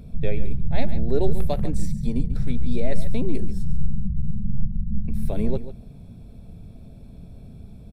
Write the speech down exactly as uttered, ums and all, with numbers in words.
Dirty. I have little fucking skinny, creepy ass fingers. And funny look.